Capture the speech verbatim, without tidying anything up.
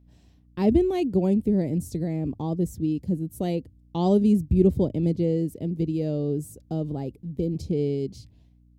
I've been like going through her Instagram all this week because it's like all of these beautiful images and videos of like vintage